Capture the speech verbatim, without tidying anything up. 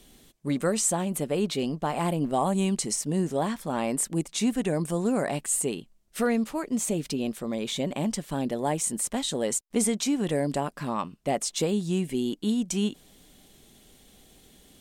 Reverse signs of aging by adding volume to smooth laugh lines with Juvederm Volure X C. For important safety information and to find a licensed specialist, visit Juvederm dot com. That's J U V E D